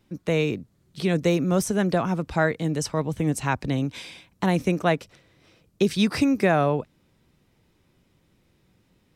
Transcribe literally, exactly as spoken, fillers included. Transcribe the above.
They, you know, they, most of them don't have a part in this horrible thing that's happening. And I think like, if you can go